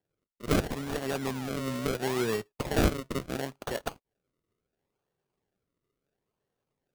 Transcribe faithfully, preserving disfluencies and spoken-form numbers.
Je signerai l'amendement numéro trente-quatre.